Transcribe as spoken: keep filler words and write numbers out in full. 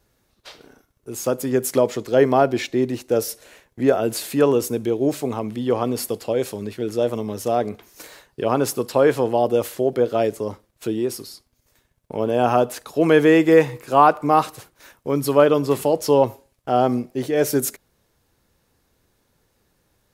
Es hat sich jetzt, glaube ich, schon dreimal bestätigt, dass wir als Fearless eine Berufung haben wie Johannes der Täufer. Und ich will es einfach nochmal sagen. Johannes der Täufer war der Vorbereiter für Jesus. Und er hat krumme Wege gerade gemacht und so weiter und so fort. So, ähm, ich esse jetzt